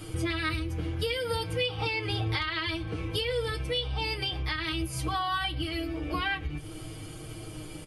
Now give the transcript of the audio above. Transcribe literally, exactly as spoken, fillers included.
Times you looked me in the eye, you looked me in the eye and swore you were